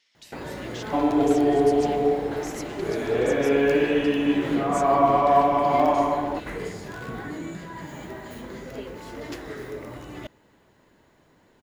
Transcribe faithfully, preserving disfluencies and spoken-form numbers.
Für Feinstaub